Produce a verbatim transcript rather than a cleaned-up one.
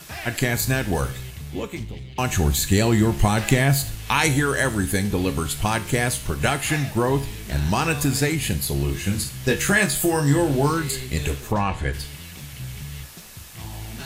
Podcast Network. Looking to launch or scale your podcast? I Hear Everything delivers podcast production, growth, and monetization solutions that transform your words into profit.